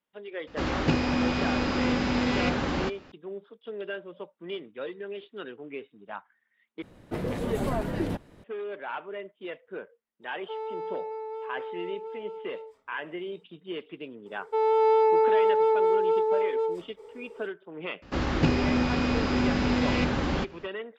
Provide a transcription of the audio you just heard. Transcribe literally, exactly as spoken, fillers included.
선의가 있다는 것이 기동 소총여단 소속 군인 열 명의 신원을 공개했습니다. 라브렌티예프, 나리슈킨토, 바실리 프린스, 안드리 비지예프 등입니다. 우크라이나 국방부는 이십팔 일 공식 트위터를 통해 이 부대는